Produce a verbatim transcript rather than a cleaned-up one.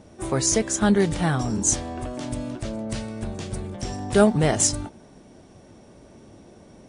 for six hundred pounds. Don't miss.